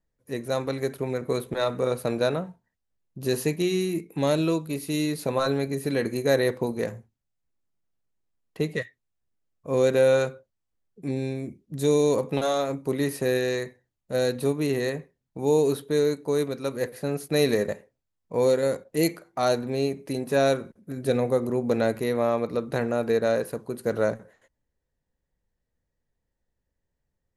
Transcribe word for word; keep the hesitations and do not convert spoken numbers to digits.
Example के through मेरे को उसमें आप समझाना। जैसे कि मान लो किसी समाज में किसी लड़की का रेप हो गया, ठीक है। और अ, उम, जो अपना पुलिस है, अ, जो भी है, वो उस पे कोई मतलब एक्शंस नहीं ले रहे। और एक आदमी तीन चार जनों का ग्रुप बना के वहाँ मतलब धरना दे रहा है, सब कुछ कर रहा है।